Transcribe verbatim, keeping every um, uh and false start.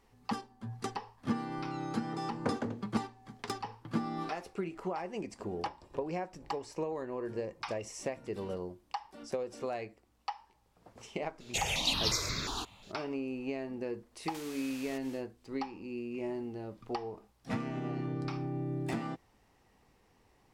That's pretty cool. I think it's cool. But we have to go slower in order to dissect it a little. So it's like, you have to be like, one E and a two E and a three E and a four.